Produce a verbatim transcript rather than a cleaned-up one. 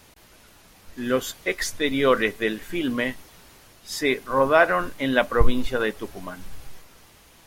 Los exteriores del filme se rodaron en la provincia de Tucumán.